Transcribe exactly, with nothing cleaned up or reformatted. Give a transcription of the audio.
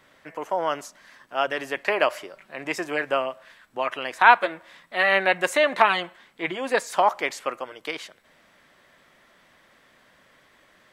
performance, uh, there is a trade-off here, and this is where the bottlenecks happen. And at the same time, it uses sockets for communication.